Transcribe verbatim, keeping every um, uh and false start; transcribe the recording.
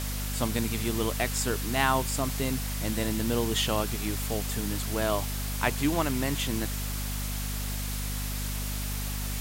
So I'm going to give you a little excerpt now of something, and then in the middle of the show I'll give you a full tune as well. I do want to mention that